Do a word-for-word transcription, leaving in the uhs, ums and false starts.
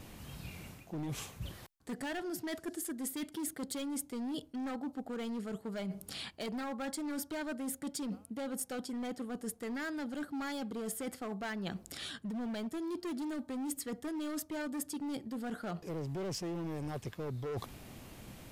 Конев. Така равносметката са десетки изкачени стени, много покорени върхове. Една обаче не успява да изкачи – деветстотин метровата стена на връх Майя Бриасет в Албания. До момента нито един алпинист в света не е успял да стигне до върха. Разбира се, имаме една такава болка.